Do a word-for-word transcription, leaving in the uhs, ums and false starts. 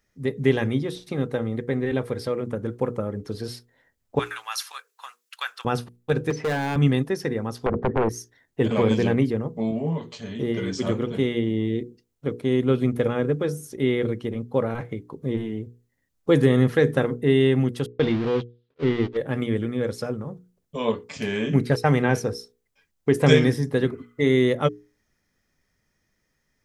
de- del anillo, sino también depende de la fuerza de voluntad del portador. Entonces, cuando más fue, con- cuanto más fuerte sea mi mente, sería más fuerte pues el El poder del anillo. anillo, ¿no? Uh, ok, Eh, pues yo creo interesante. que, creo que los linterna verde pues eh, requieren coraje, co- eh, pues deben enfrentar eh, muchos peligros eh, a nivel universal, ¿no? Ok. Muchas amenazas. Pues también Te- necesita yo creo que